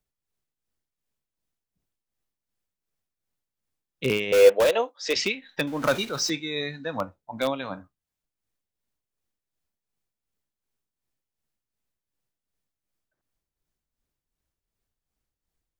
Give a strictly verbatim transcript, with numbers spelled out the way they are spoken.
Eh, bueno, sí, sí, tengo un ratito, así que démosle, pongámosle bueno.